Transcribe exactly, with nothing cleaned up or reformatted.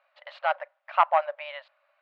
It's not the cop on the beat. It's